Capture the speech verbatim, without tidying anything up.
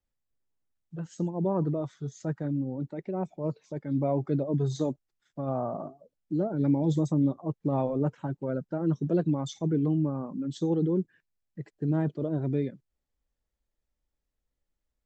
بس مع بعض بقى في السكن، وانت اكيد عارف حوارات السكن بقى وكده. اه بالظبط. ف لا لما عاوز مثلا اطلع ولا اضحك ولا بتاع، انا خد بالك مع اصحابي اللي هم من صغري دول، اجتماعي بطريقه غبيه.